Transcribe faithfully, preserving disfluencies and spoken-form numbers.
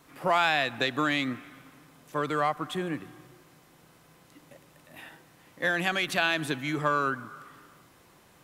pride, they bring further opportunity. Aaron, how many times have you heard